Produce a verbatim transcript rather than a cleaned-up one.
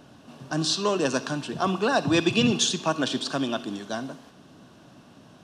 And slowly as a country, I'm glad we're beginning to see partnerships coming up in Uganda.